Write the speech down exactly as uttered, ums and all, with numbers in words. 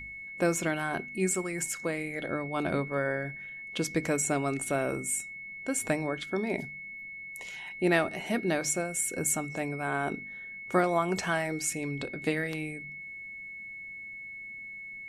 Those that are not easily swayed or won over just because someone says, this thing worked for me. You know, hypnosis is something that for a long time seemed very